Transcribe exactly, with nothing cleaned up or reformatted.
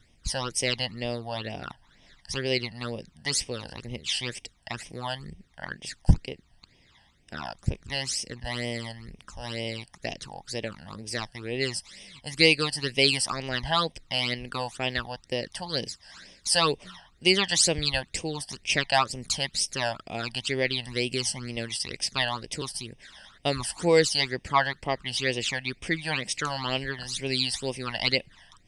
So let's say I didn't know what, uh, because I really didn't know what this was. I can hit Shift F one, or just click it, uh, click this, and then click that tool, because I don't know exactly what it is. It's going to go to the Vegas Online Help, and go find out what the tool is. So, these are just some, you know, tools to check out, some tips to uh, get you ready in Vegas, and, you know, just to explain all the tools to you. Um, of course, you have your project properties here, as I showed you. Preview and external monitor. This is really useful if you want to edit